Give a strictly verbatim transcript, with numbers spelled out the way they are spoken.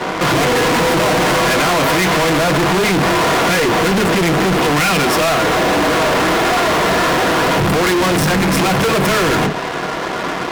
And now a three-point Magic lead. Hey, they're just getting pushed around inside. forty-one seconds left in the third.